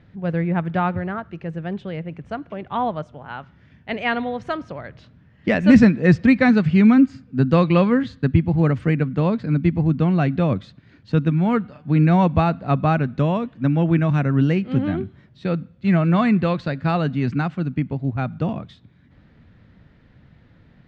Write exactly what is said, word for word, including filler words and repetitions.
whether you have a dog or not, because eventually I think at some point all of us will have an animal of some sort. Yeah, so listen, there's three kinds of humans: the dog lovers, the people who are afraid of dogs, and the people who don't like dogs. So the more we know about, about a dog, the more we know how to relate mm-hmm. to them. So, you know, knowing dog psychology is not for the people who have dogs.